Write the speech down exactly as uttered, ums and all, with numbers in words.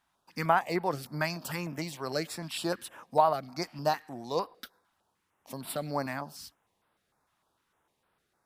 Am I able to maintain these relationships while I'm getting that look from someone else?